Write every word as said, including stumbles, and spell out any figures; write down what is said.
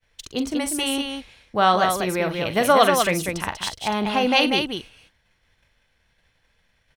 Intimacy, Intimacy well, well, let's, let's be real, be real here. here. There's, There's a lot of strings attached. attached. And, and hey, maybe. maybe.